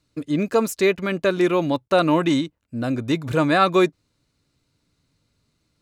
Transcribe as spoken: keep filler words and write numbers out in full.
Income ಸ್ಟೇಟ್ಮೆಂಟಲ್ಲಿರೋ ಮೊತ್ತ ನೋಡಿ ನಂಗ್ ದಿಗ್ಭ್ರಮೆ ಆಗೋಯ್ತು.